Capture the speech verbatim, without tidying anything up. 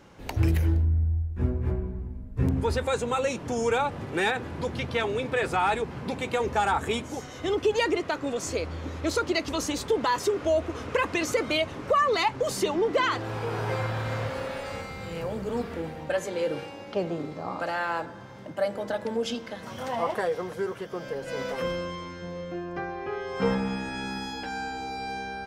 Você faz uma leitura, né, do que, que é um empresário, do que, que é um cara rico. Eu não queria gritar com você. Eu só queria que você estudasse um pouco pra perceber qual é o seu lugar. É um grupo brasileiro. Que lindo. Pra, pra encontrar com o Mujica. Ah, é? Ok, vamos ver o que acontece então.